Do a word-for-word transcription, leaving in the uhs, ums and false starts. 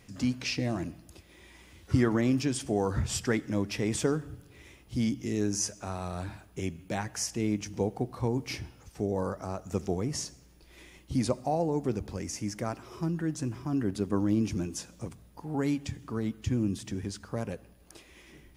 Deke Sharon. He arranges for Straight No Chaser. He is uh, a backstage vocal coach for uh, The Voice. He's all over the place. He's got hundreds and hundreds of arrangements of great, great tunes to his credit.